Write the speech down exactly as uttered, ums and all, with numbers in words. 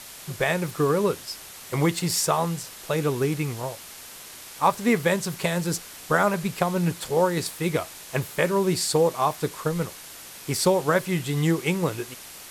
a band of guerrillas, in which his sons played a leading role. After the events of Kansas, Brown had become a notorious figure and federally sought after criminal. He sought refuge in New England at the